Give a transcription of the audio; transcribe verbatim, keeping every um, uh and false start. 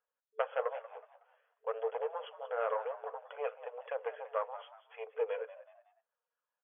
pasa lo mismo. Cuando tenemos una reunión con un cliente, muchas veces vamos sin tener